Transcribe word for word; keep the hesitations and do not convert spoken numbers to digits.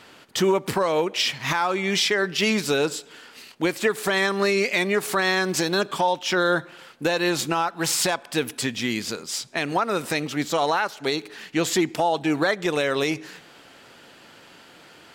to approach how you share Jesus with your family and your friends in a culture that is not receptive to Jesus. And one of the things we saw last week, you'll see Paul do regularly,